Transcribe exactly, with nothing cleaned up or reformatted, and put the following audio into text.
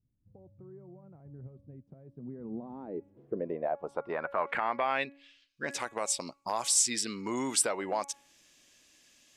three oh one. I'm your host, Nate Tice, and we are live from Indianapolis at the N F L Combine. We're going to talk about some off-season moves that we want to